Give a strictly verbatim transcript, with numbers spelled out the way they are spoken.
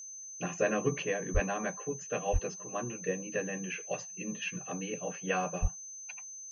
Nach seiner Rückkehr übernahm er kurz darauf das Kommando der niederländisch-ostindischen Armee auf Java.